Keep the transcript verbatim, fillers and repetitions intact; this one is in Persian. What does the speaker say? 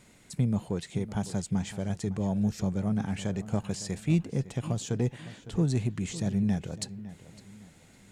تصمیم خود که پس از مشورت با مشاوران ارشد کاخ سفید اتخاذ شده توضیح بیشتری نداد.